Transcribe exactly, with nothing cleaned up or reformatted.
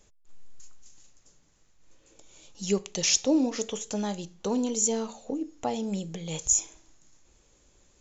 епты что может установить то нельзя хуй пойми блядь